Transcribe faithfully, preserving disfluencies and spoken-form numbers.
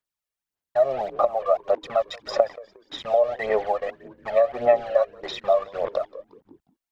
何もかもがたちまち腐り、指紋で汚れ、ぐにゃぐにゃになってしまうようだ。